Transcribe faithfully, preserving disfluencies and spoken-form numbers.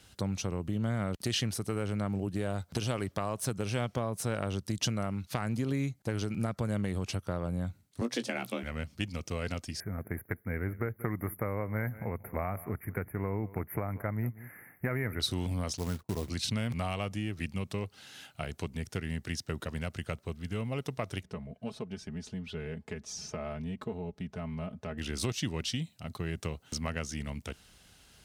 v tom, čo robíme a teším sa teda, že nám ľudia držali palce, držia palce a že tí, čo nám fandili, takže naplňame ich očakávania. Určite naplňame. Vidno to aj na, tých, na tej spätnej väzbe, ktorú dostávame od vás, od čitateľov, pod článkami. Ja viem, že sú na Slovensku rozličné nálady, vidno to aj pod niektorými príspevkami, napríklad pod videom, ale to patrí k tomu. Osobne si myslím, že keď sa niekoho opýtam tak, že z očí v oči, ako je to s magazínom, tak